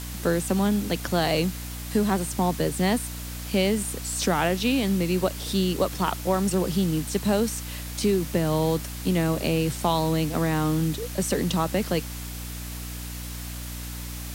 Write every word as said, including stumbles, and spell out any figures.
for someone like Clay who has a small business, his strategy and maybe what he, what platforms or what he needs to post to build, you know, a following around a certain topic, like